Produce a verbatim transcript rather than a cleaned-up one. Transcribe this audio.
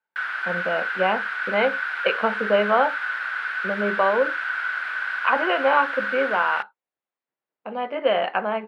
and uh, yeah, you know, it crosses over, and then they bowl. I didn't know I could do that, and I did it, and I